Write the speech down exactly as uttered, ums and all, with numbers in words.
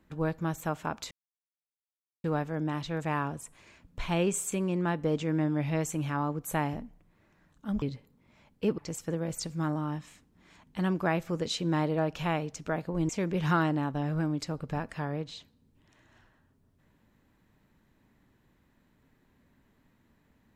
work myself up to, to over a matter of hours, pacing in my bedroom and rehearsing how I would say it. I'm good. It worked us for the rest of my life, and I'm grateful that she made it okay to break a window. They're a bit higher now, though, when we talk about courage.